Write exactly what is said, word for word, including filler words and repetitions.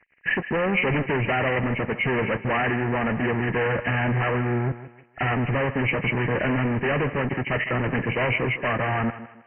Well, so this is that element of it too, is like, why do you want to be a leader, and how are you um, developing yourself as a leader? And then the other point that you touched on, I think, is also spot on.